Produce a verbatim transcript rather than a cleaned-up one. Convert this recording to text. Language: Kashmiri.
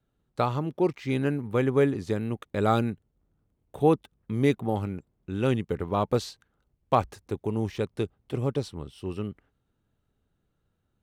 تاہم کوٚر چینن ؤلہِ ؤلہِ زیننُک اعلان، کھوٚت میک موہن لٲنہِ پٮ۪ٹھ واپس پتھ تہٕ کنۄہ شیتھ تہٕ ترٗوہأٹھ ہَس منٛز سوٗزُن۔